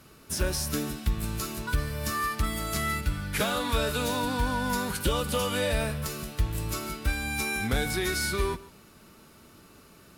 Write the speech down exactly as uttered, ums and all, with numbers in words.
Cesty, kam vedú, kto to vie, medzi slúb